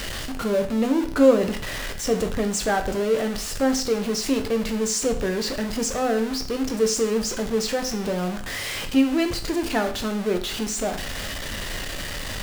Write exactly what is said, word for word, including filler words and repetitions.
"Good, no good," said the prince rapidly, and thrusting his feet into his slippers and his arms into the sleeves of his dressing-gown, he went to the couch on which he slept.